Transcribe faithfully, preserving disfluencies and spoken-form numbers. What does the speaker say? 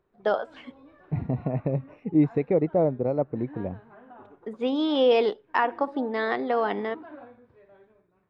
Dos. Y sé que ahorita vendrá la película. Sí, el arco final lo van a